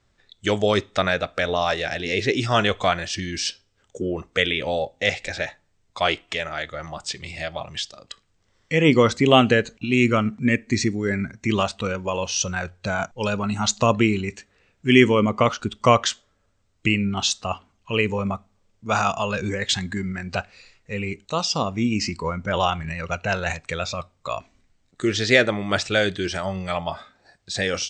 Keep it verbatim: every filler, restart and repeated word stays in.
jo voittaneita pelaajia, eli ei se ihan jokainen syyskuun peli ole ehkä se kaikkien aikojen matsi, mihin he valmistautuu. Erikoistilanteet liigan nettisivujen tilastojen valossa näyttää olevan ihan stabiilit. Ylivoima kaksikymmentäkaksi pinnasta, alivoima vähän alle yhdeksänkymmentä, eli tasaviisikoin pelaaminen, joka tällä hetkellä sakkaa. Kyllä se sieltä mun mielestä löytyy se ongelma. Se, jos